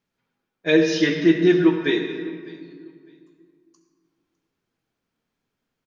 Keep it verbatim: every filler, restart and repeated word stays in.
Elle s'y était développée.